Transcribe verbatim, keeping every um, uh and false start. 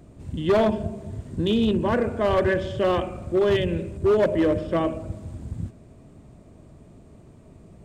jo niin Varkaudessa kuin Kuopiossa